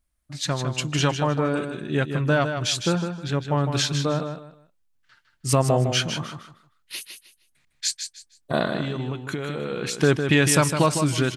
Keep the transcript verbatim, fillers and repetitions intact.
Gideceğim çünkü Japonya'da yakında yapmıştı. Japonya dışında zam olmuş ama. Ee, yıllık e, işte P S N Plus ücret